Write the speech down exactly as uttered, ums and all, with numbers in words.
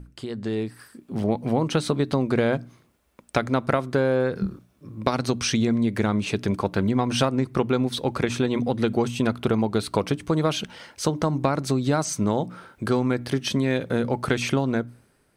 kiedy włączę sobie tą grę, tak naprawdę bardzo przyjemnie gra mi się tym kotem. Nie mam żadnych problemów z określeniem odległości, na które mogę skoczyć, ponieważ są tam bardzo jasno, geometrycznie określone